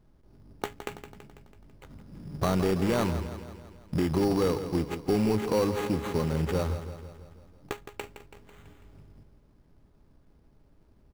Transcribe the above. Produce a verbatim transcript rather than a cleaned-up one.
Pounded yam, they go well with almost all food for Nigeria.